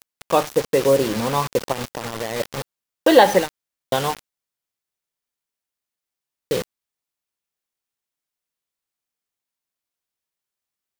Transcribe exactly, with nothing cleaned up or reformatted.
Cozzi e Pecorino, no? Che poi non fanno vedere. Quella se la mangiano. Sì.